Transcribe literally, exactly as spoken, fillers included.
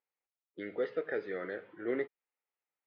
In questa occasione, l'unica